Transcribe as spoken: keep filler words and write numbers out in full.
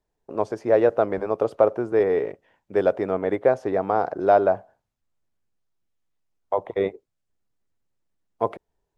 No sé si haya también en otras partes de, de Latinoamérica, se llama Lala. Ok, ok.